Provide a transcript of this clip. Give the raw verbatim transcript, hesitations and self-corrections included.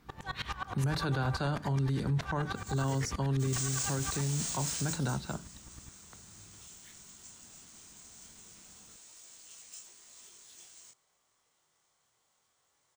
Metadata only import allows only the importing of metadata.